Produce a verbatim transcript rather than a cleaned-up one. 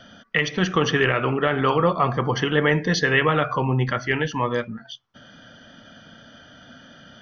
Esto es considerado un gran logro aunque posiblemente se deba a las comunicaciones modernas.